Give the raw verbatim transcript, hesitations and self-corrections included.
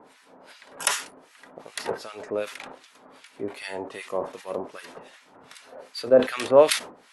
Since unclip, you can take off the bottom plate. So that comes off.